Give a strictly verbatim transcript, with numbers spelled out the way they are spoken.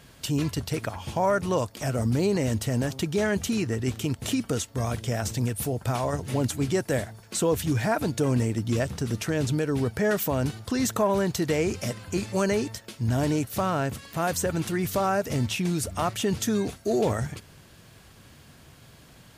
team to take a hard look at our main antenna to guarantee that it can keep us broadcasting at full power once we get there. So if you haven't donated yet to the Transmitter Repair Fund, please call in today at eight one eight, nine eight five, five seven three five and choose option two or